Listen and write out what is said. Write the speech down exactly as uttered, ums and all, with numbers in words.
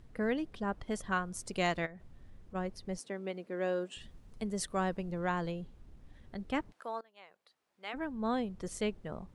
Curly clapped his hands together, writes Mister Minnigerode in describing the rally, and kept calling out, "Never mind the signal."